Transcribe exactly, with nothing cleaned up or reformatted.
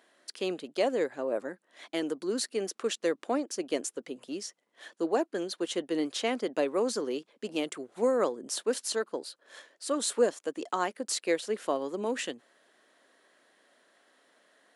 came together, however, and the Blueskins pushed their points against the Pinkies, the weapons which had been enchanted by Rosalie began to whirl in swift circles, so swift that the eye could scarcely follow the motion.